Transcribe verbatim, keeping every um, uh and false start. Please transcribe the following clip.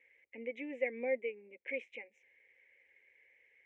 And the Jews are murdering the Christians.